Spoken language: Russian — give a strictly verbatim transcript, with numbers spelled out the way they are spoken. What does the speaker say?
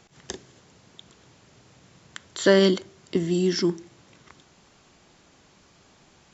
цель вижу